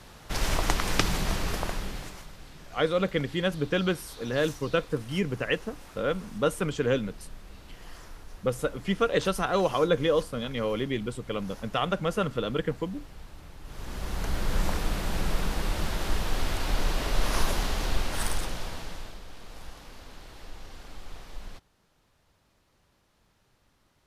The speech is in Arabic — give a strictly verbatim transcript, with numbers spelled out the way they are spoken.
عايز اقول لك ان في ناس بتلبس اللي هي البروتكتيف جير بتاعتها تمام، بس مش الهلمت. بس في فرق شاسع قوي، وهقول لك ليه اصلا. يعني هو ليه بيلبسوا الكلام ده؟ انت عندك مثلا في الامريكان فوتبول